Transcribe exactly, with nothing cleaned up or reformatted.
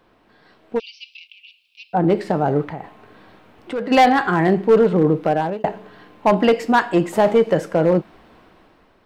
પોલીસે અનેક સવાલ ઉઠાયા। ચોટીલાના આણંદપુર રોડ ઉપર આવેલા કોમ્પ્લેક્સમાં એકસાથે તસ્કરો